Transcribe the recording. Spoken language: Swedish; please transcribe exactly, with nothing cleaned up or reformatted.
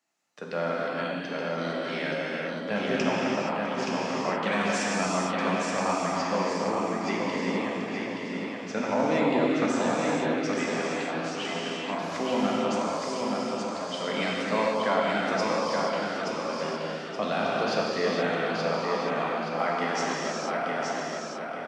Det där är väldigt långt var gränsen mellan gräns och handlingsförmåga ligger. Sen har vi ingen placering så att få människor som kanske enstaka enstaka har lärt oss att det är lärt oss att det är aggressivt.